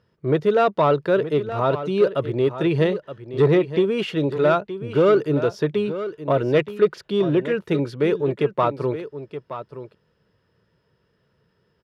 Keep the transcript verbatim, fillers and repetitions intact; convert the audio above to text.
मिथिला पालकर एक भारतीय अभिनेत्री हैं जिन्हें टीवी श्रृंखला गर्ल इन द सिटी और नेटफ्लिक्स की लिटिल थिंग्स में उनके पात्रों